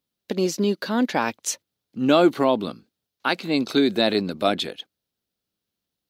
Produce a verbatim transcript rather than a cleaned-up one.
company's new contracts. No problem. I can include that in the budget.